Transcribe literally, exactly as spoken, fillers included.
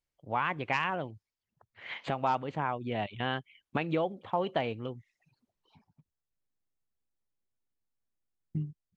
quá trời cá luôn. Xong ba bữa sau về ha, mang vốn thối tiền luôn.